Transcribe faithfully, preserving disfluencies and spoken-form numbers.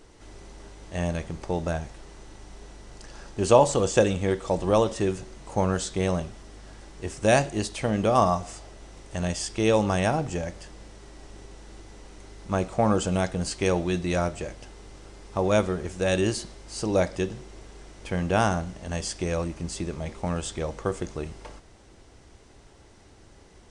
and I can pull back. There's also a setting here called relative corner scaling. If that is turned off and I scale my object, my corners are not going to scale with the object. However, if that is selected, turned on, and I scale, you can see that my corners scale perfectly.